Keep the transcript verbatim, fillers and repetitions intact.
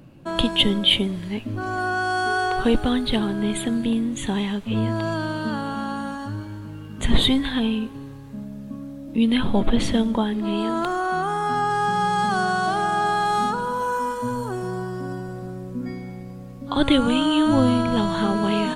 竭盡全力去幫助你身邊所有嘅人，就算係與你毫不相關嘅人。我哋永遠會留下遺